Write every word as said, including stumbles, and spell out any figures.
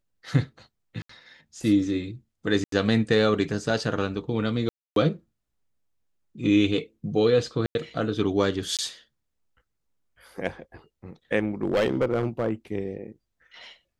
Sí, sí. Precisamente ahorita estaba charlando con un amigo de Uruguay y dije, voy a escoger a los uruguayos. En Uruguay en verdad es un país que